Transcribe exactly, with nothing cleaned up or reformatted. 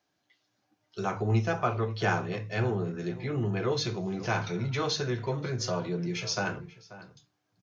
La comunità parrocchiale è una delle più numerose comunità religiose del comprensorio diocesano.